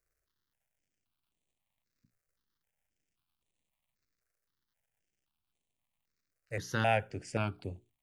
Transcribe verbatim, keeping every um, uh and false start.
Exacto, exacto.